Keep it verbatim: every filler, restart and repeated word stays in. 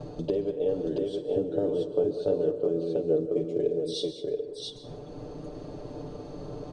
David Andrews, who currently plays center for the New England Patriots.